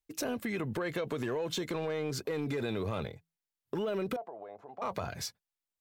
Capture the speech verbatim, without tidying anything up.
Time for you to break up with your old chicken wings and get a new honey. Lemon pepper wing from Popeyes.